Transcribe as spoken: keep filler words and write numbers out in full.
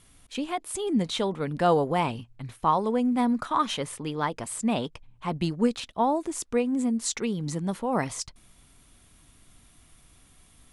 She had seen the children go away, and following them cautiously like a snake, had bewitched all the springs and streams in the forest.